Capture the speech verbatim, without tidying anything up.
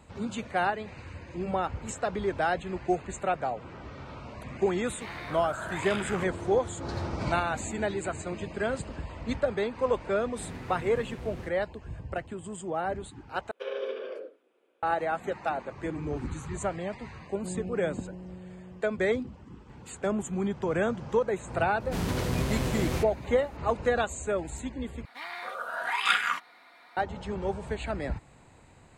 indicarem uma estabilidade no corpo estradal. Com isso, nós fizemos um reforço na sinalização de trânsito e também colocamos barreiras de concreto para que os usuários atravessem a área afetada pelo novo deslizamento com segurança. Também estamos monitorando toda a estrada e que qualquer alteração significativa de um novo fechamento.